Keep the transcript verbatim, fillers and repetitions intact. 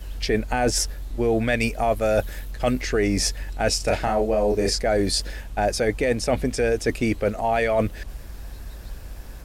as will many other countries, as to how well this goes. Uh, so again, something to, to keep an eye on.